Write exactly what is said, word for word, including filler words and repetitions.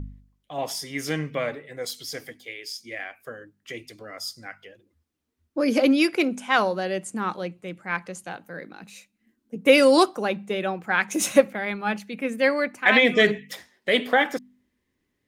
all season, but in this specific case, yeah, for Jake DeBrusk, not good. Well, and you can tell that it's not like they practice that very much. Like they look like they don't practice it very much because there were times. I mean, they they practice